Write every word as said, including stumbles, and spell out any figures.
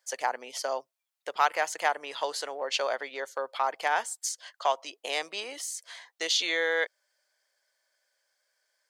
Academy. So the Podcast Academy hosts an award show every year for podcasts called the Ambies. This year,